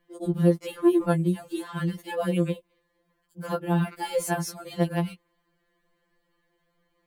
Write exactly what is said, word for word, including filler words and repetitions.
ابھرتی ہوئی منڈیوں کی حالت کے بارے میں گھبراہٹ کا احساس ہونے لگا ہے۔